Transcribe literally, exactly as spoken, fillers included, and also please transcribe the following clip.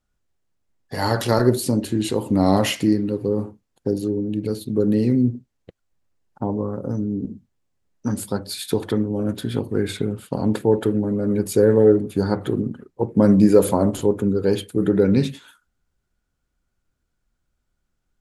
Ja, klar gibt es natürlich auch nahestehendere Personen, die das übernehmen. Aber ähm, man fragt sich doch dann immer natürlich auch, welche Verantwortung man dann jetzt selber irgendwie hat und ob man dieser Verantwortung gerecht wird oder nicht.